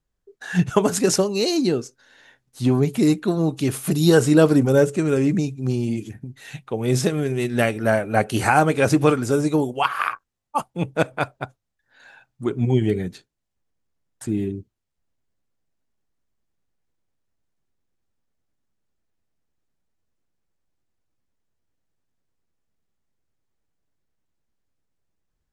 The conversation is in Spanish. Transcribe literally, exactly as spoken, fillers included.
No, más que son ellos. Yo me quedé como que fría así la primera vez que me la vi, mi, mi, como dice, mi- mi- la, la, la quijada me quedó así por el suelo, así como, ¡guau! Fue muy bien hecho. Sí,